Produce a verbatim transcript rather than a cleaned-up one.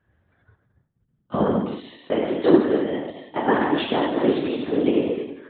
Und wenn sie zugehört, er war nicht ganz richtig gelesen.